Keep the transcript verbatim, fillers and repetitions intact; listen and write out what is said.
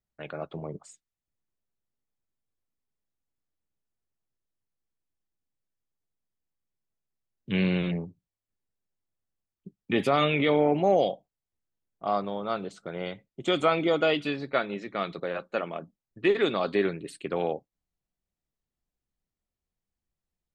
ないかなと思います。うん。で、残業も、あの、何ですかね。一応残業代いちじかん、にじかんとかやったら、まあ、出るのは出るんですけど、